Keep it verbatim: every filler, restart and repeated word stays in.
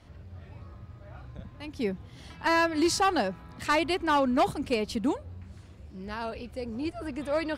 Thank you. Uh, Lisanne, ga je dit nou nog een keertje doen? Nou, ik denk niet dat ik dit ooit nog